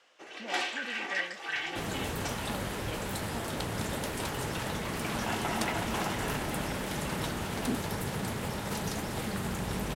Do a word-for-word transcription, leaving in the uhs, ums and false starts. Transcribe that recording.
もうあるみたいですよね。